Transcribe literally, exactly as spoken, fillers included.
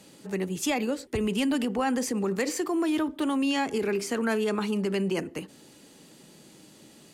beneficiarios, permitiendo que puedan desenvolverse con mayor autonomía y realizar una vida más independiente.